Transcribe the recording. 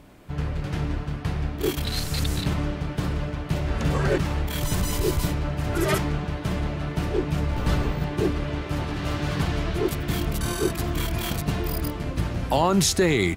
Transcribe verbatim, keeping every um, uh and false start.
On stage.